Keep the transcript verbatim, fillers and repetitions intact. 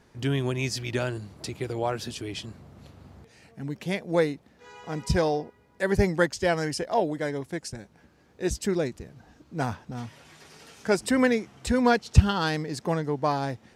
doing what needs to be done and take care of the water situation. And we can't wait until everything breaks down and we say, oh, we got to go fix that. It's too late then. Nah, nah. Because too many, too much time is going to go by